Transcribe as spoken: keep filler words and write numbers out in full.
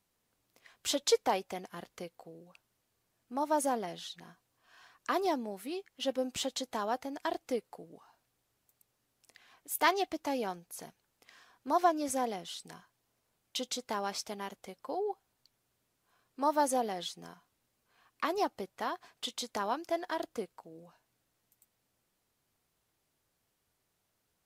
Przeczytaj ten artykuł. Mowa zależna. Ania mówi, żebym przeczytała ten artykuł. Zdanie pytające. Mowa niezależna. Czy czytałaś ten artykuł? Mowa zależna. Ania pyta, czy czytałam ten artykuł.